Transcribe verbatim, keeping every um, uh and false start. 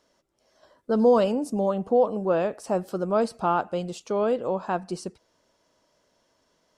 Lemoyne's more important works have for the most part been destroyed or have disappeared.